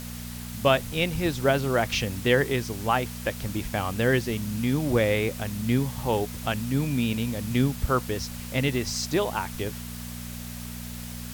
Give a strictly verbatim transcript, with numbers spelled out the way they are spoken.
But in his resurrection, there is life that can be found. There is a new way, a new hope, a new meaning, a new purpose, and it is still active.